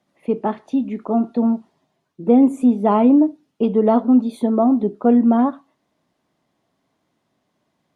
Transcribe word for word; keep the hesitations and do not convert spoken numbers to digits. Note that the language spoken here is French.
fait partie du canton d'Ensisheim et de l'arrondissement de Colmar-Bergstraße.